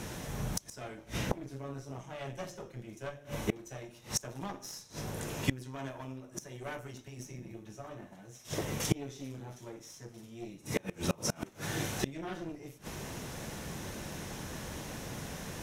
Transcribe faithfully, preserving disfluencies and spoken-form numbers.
So if you were to run this on a high-end desktop computer, it would take several months. If you were to run it on, say, your average P C that your designer has, he or she would have to wait several years to get those results out. So you can imagine if